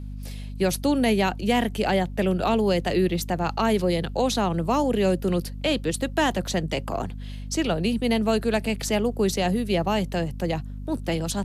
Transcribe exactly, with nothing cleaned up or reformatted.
Jos tunne- ja järkiajattelun alueita yhdistävä aivojen osa on vaurioitunut, ei pysty päätöksentekoon. Silloin ihminen voi kyllä keksiä lukuisia hyviä vaihtoehtoja, mutta ei osaa